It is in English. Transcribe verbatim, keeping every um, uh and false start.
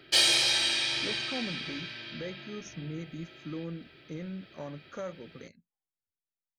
Less commonly, vehicles may be flown in on a cargo plane.